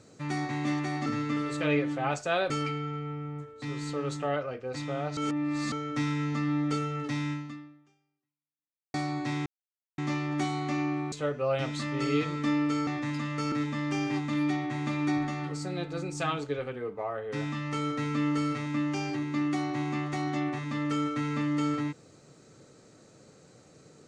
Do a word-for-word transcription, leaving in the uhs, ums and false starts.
Just gotta get fast at it. So sort of start like this fast. Start building up speed. Listen, it doesn't sound as good if I do a bar here.